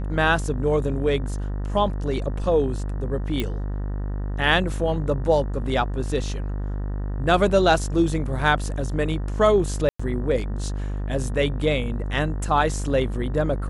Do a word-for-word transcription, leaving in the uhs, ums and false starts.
mass of Northern Whigs promptly opposed the repeal, and formed the bulk of the opposition, nevertheless losing perhaps as many pro-slavery Whigs as they gained anti-slavery Democrats.